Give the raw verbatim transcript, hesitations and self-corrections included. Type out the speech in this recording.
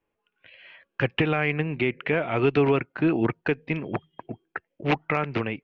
கற்றிலனாயினுங் கேட்க அஃதொருவற்கு ஒற்கத்தின் ஊற்றாந் துணை.